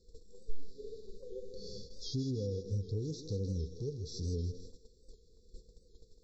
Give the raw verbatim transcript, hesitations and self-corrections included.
Сериал «На той стороне» первый сезон.